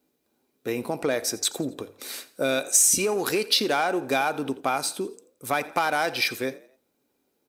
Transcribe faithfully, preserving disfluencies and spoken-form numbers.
Bem complexa, desculpa. Uh, se eu retirar o gado do pasto, vai parar de chover?